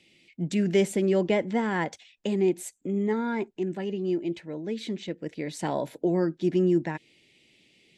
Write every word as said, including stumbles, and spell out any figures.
do this and you'll get that. And it's not inviting you into relationship with yourself or giving you back